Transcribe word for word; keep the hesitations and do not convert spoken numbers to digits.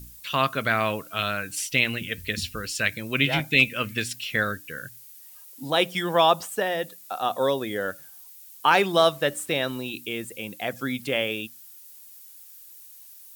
talk about uh, Stanley Ipkiss for a second. What did yeah. you think of this character? Like you, Rob, said uh, earlier, I love that Stanley is an everyday